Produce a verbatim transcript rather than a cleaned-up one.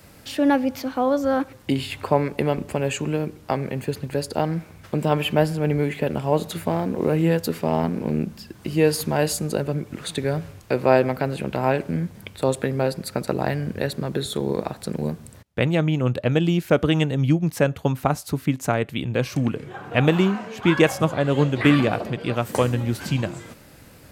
Schöner wie zu Hause. Ich komme immer von der Schule in Fürstenried-West an und da habe ich meistens immer die Möglichkeit, nach Hause zu fahren oder hierher zu fahren. Und hier ist meistens einfach lustiger, weil man kann sich unterhalten. Zu Hause bin ich meistens ganz allein, erstmal bis so achtzehn Uhr. Benjamin und Emily verbringen im Jugendzentrum fast so viel Zeit wie in der Schule. Emily spielt jetzt noch eine Runde Billard mit ihrer Freundin Justina.